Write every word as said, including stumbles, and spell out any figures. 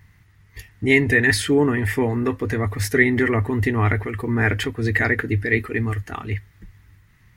Niente e nessuno, in fondo, poteva costringerlo a continuare quel commercio così carico di pericoli mortali.